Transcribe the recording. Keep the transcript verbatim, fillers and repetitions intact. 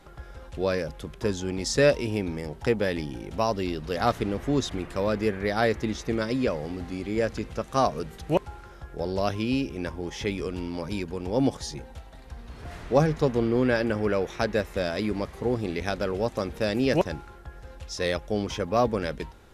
وتبتز نسائهم من قبل بعض ضعاف النفوس من كوادر الرعاية الاجتماعية ومديريات التقاعد. والله إنه شيء معيب ومخزي. وهل تظنون أنه لو حدث أي مكروه لهذا الوطن ثانية سيقوم شبابنا